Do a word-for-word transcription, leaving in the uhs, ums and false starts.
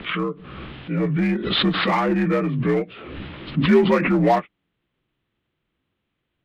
Sure. You know, the society that is built, it feels like you're watching